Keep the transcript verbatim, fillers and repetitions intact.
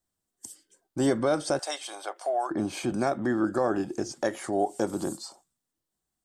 The above citations are poor and should not be regarded as actual evidence.